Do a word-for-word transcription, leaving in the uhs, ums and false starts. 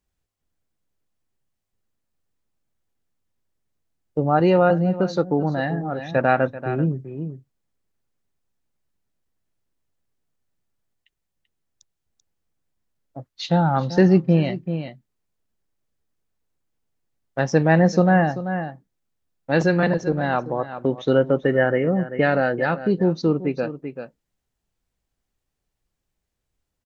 तुम्हारी आवाज में तो सुकून है और शरारत भी। अच्छा, हमसे सीखी है। वैसे मैंने सुना है वैसे मैंने सुना है आप बहुत खूबसूरत होते जा रही हो। क्या राज है आपकी खूबसूरती का?